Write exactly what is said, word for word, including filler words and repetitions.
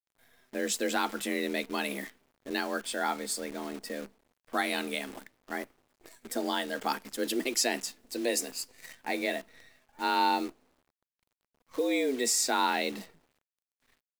there's there's opportunity to make money here. The networks are obviously going to prey on gambling, right? To line their pockets, which makes sense. It's a business. I get it. Um, who you decide